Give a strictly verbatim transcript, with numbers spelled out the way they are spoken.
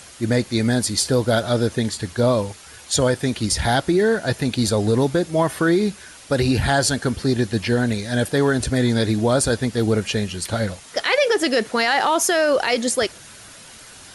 you make the amends, he's still got other things to go. So I think he's happier. I think he's a little bit more free, but he hasn't completed the journey. And if they were intimating that he was, I think they would have changed his title. I think that's a good point. I also, I just like,